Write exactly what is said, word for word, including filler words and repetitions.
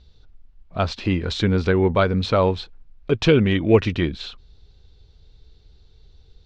asked he as soon as they were by themselves. "Tell me what it is."